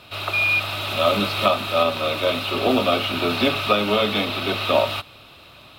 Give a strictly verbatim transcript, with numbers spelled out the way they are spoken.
Now in this countdown they're going through all the motions as if they were going to lift off.